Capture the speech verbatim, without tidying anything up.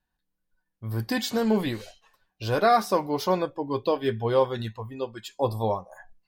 Wytyczne mówiły, że raz ogłoszone pogotowie bojowe nie powinno być odwołane